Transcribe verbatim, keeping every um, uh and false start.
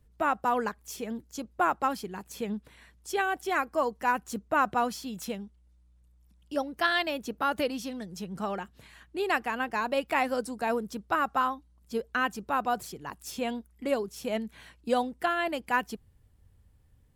百包六千，一百包是六千，正正购加一百包四千。用假呢，一包替你省两千箍啦。你若敢若甲我买钙好珠钙粉一百包，一啊一百包是六千六千，用假呢加一。